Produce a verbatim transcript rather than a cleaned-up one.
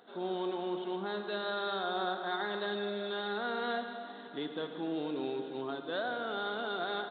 لتكونوا شهداء على الناس لتكونوا شهداء